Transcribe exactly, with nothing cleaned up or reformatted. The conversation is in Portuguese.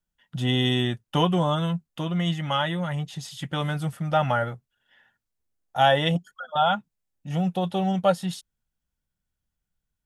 De todo ano, todo mês de maio, a gente assistir pelo menos um filme da Marvel. Aí a gente foi lá, juntou todo mundo pra assistir.